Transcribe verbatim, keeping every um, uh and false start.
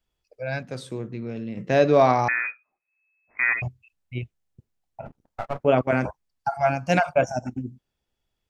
Veramente assurdi quelli. Tedo ha sì, la quarantena, la quarantena ha gasato tutti.